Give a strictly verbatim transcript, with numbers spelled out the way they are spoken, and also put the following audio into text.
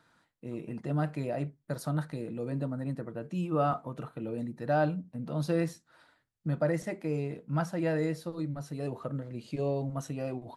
Eh, el tema que hay personas que lo ven de manera interpretativa, otros que lo ven literal. Entonces, me parece que más allá de eso y más allá de buscar una religión, más allá de buscar